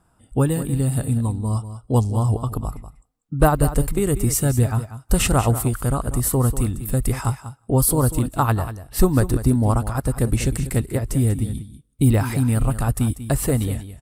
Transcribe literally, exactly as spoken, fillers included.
ولا إله إلا الله والله أكبر. بعد التكبيرة السابعة تشرع في قراءة سورة الفاتحة وسورة الأعلى، ثم تتم ركعتك بشكلك الاعتيادي إلى حين الركعة الثانية.